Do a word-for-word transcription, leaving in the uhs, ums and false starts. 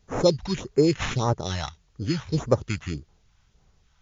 سب کچھ ایک ساتھ آیا، یہ خوش بختی تھی۔